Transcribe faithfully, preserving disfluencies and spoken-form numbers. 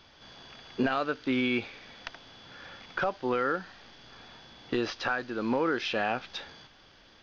Now that the coupler is tied to the motor shaft,